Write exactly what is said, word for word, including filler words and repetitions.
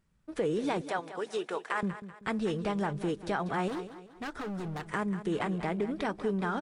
Vĩ là chồng của dì ruột anh, anh hiện đang làm việc cho ông ấy. Nó không nhìn mặt anh vì anh đã đứng ra khuyên nó